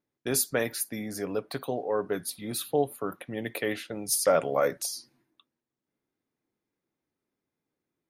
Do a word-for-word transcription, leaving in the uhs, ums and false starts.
This makes these elliptical orbits useful for communications satellites.